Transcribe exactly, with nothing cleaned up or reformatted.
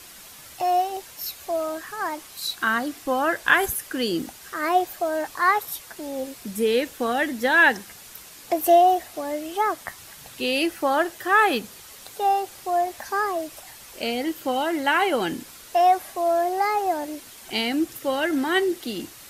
H for heart. I for ice cream. I for ice cream. J for jug. J for jug. K for kite. K for kite. L for lion. L for lion. M for monkey.